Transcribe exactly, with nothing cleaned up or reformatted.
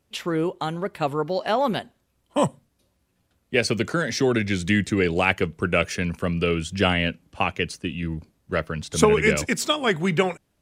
true unrecoverable element. Huh. Yeah, so the current shortage is due to a lack of production from those giant pockets that you referenced a so minute ago. So it's, it's not like we don't